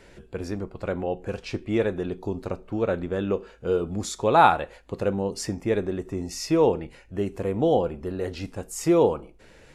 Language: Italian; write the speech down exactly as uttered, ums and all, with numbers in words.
Per esempio potremmo percepire delle contratture a livello eh, muscolare, potremmo sentire delle tensioni, dei tremori, delle agitazioni.